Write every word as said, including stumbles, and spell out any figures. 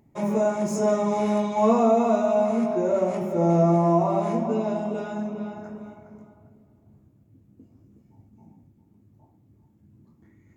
فسواك فعدلك